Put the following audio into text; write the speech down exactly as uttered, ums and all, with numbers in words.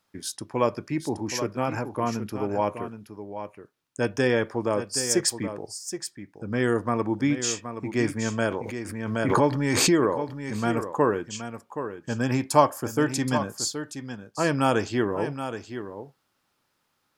to pull out the people who should not have gone into the water. That day I pulled out day six, I pulled people. out six people. The mayor of Malibu Beach, of Malibu he gave Beach, me a medal. He gave me a medal. He called me a hero, called me a, a man hero, of courage. A man of courage. And then he talked for and thirty minutes. For thirty minutes. I am not a hero. I am not a hero.